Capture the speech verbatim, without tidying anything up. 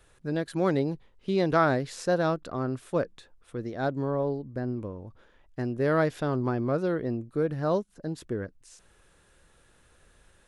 The next morning he and I set out on foot for the Admiral Benbow, and there I found my mother in good health and spirits.